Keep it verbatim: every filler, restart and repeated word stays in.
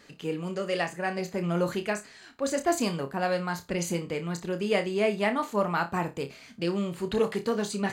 que el mundo de las grandes tecnológicas pues está siendo cada vez más presente en nuestro día a día y ya no forma parte de un futuro que todos imaginamos